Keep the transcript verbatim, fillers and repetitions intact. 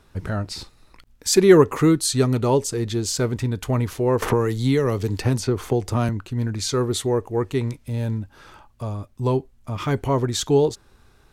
my parents. Cydia recruits young adults ages seventeen to twenty-four for a year of intensive full-time community service work, working in uh, low, uh, high-poverty schools.